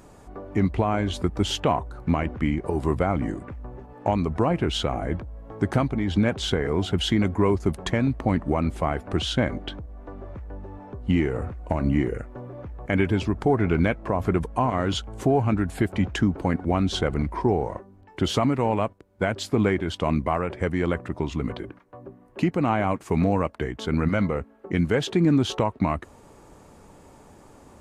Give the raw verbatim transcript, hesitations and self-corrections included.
implies that the stock might be overvalued. On the brighter side, the company's net sales have seen a growth of ten point one five percent year on year, and it has reported a net profit of Rs four hundred fifty-two point one seven crore. To sum it all up, that's the latest on Bharat Heavy Electricals Limited. Keep an eye out for more updates, and remember, investing in the stock market